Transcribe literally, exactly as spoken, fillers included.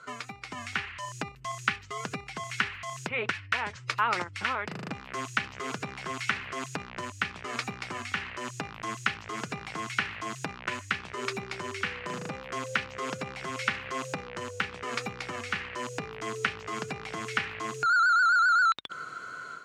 Take back our heart.